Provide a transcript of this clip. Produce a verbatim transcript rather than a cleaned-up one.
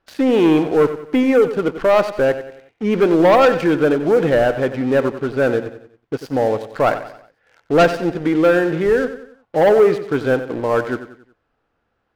seem or feel to the prospect even larger than it would have had you never presented the smallest price. Lesson to be learned here, always present the larger